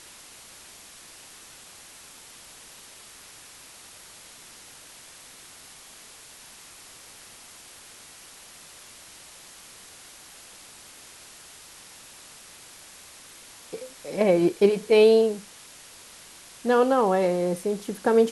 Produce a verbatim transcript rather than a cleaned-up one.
É, ele ele tem. Não, não, é cientificamente